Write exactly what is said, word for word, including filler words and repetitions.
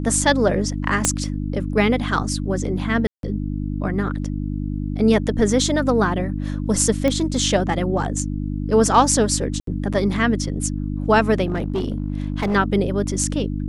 The settlers asked if Granite House was inhabited or not, and yet the position of the latter was sufficient to show that it was. It was also certain that the inhabitants, whoever they might be, had not been able to escape,